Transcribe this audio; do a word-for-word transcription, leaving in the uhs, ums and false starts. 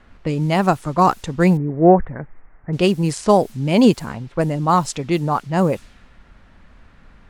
They never forgot to bring me water, and gave me salt many times when their master did not know it.